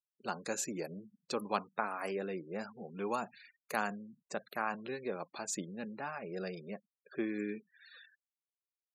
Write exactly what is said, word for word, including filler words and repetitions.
หลังเกษียณจนวันตายอะไรอย่างเงี้ยผมหรือว่าการจัดการเรื่องเกี่ยวกับภาษีเงินได้อะไรอย่างเงี้ยคือ